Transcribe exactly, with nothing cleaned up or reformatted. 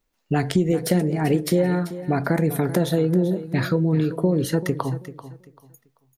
Lankidetzan aritzea bakarrik falta zaigu hegemoniko izateko.